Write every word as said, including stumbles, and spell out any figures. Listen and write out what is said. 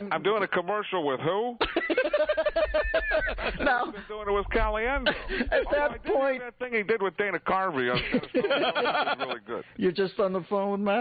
I'm doing a commercial with who? No. I've been doing it with Caliendo. At oh, that I point, that thing he did with Dana Carvey on really good. You're just on the phone with Matt?